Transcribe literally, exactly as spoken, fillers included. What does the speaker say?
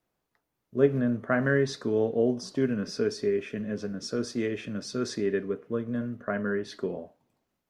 Lignan Primary School Old Student Association is an association associated with Lignan Primary School.